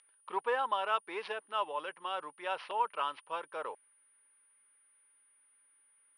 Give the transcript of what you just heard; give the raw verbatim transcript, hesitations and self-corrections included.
કૃપયા મારા પેઝેપના વોલેટમાં રૂપિયા સો ટ્રાન્સફર કરો.